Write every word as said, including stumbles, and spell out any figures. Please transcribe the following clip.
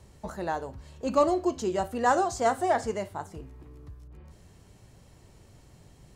congelado. Y con un cuchillo afilado se hace así de fácil.